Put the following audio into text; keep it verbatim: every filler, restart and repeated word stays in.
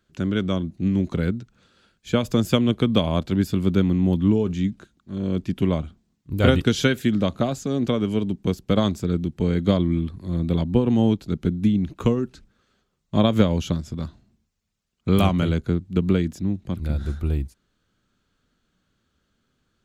septembrie, dar nu cred. Și asta înseamnă că da, ar trebui să-l vedem în mod logic uh, titular. Da, cred că Sheffield acasă, într-adevăr, după speranțele, după egalul uh, de la Bournemouth, de pe Dean Kurt, ar avea o șansă, da. Lamele, că The Blades, nu? Parcă. Da, The Blades.